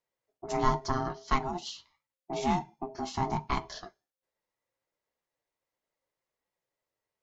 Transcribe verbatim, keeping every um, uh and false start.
Du latin phagos, jeu ou pousson de hêtre.